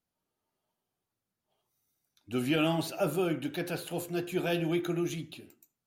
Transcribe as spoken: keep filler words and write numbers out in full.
De violence aveugle, de catastrophe naturelle ou écologique.